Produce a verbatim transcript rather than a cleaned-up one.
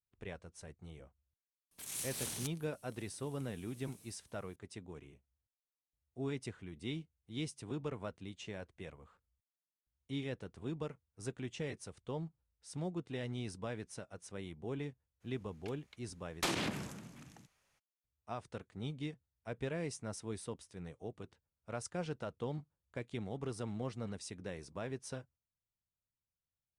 прятаться от нее. Эта книга адресована людям из второй категории. У этих людей есть выбор в отличие от первых. И этот выбор заключается в том, смогут ли они избавиться от своей боли, либо боль избавится от них. Автор книги, опираясь на свой собственный опыт, расскажет о том, каким образом можно навсегда избавиться